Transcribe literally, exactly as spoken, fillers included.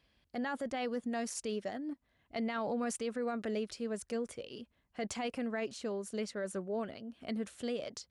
Another day with no Stephen, and now almost everyone believed he was guilty, had taken Rachel's letter as a warning and had fled,